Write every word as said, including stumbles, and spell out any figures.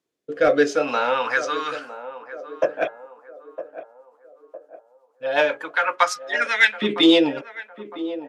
Cabeça não, resolve não, resolve não, resolve não. É, porque o cara passa o dia resolvendo pepino, pepino.